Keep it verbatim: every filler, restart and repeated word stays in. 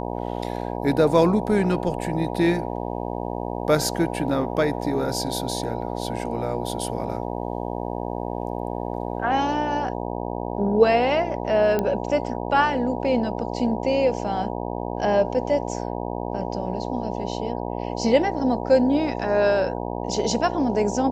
et d'avoir loupé une opportunité parce que tu n'as pas été assez social ce jour-là ou ce soir-là? Ah, ouais, euh, peut-être pas louper une opportunité, enfin, euh, peut-être... Attends, laisse-moi réfléchir. J'ai jamais vraiment connu... Euh, j'ai pas vraiment d'exemple